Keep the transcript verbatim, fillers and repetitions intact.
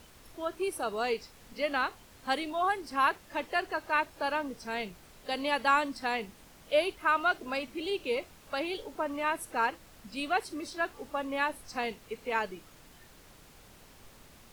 पोथी सब अछि, जेना हरिमोहन झाक खट्टर कक्काक तरंग छनि, कन्यादान छनि, एहिठामक मैथिली के पहिल उपन्यासकार जीवछ मिश्रक उपन्यास छनि, इत्यादि।